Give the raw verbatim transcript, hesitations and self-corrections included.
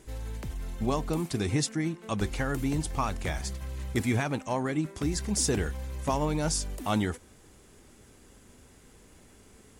Welcome to the History of the Caribbean's podcast. If you haven't already, please consider following us on your